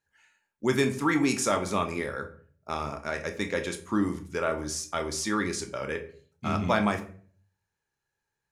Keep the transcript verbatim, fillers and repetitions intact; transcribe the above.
Within three weeks, I was on the air. Uh, I, I think I just proved that I was I was serious about it. Uh, mm-hmm. By my